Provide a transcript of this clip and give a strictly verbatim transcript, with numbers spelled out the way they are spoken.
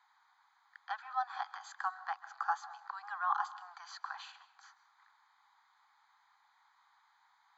Everyone had that scumbag classmate going around asking these questions.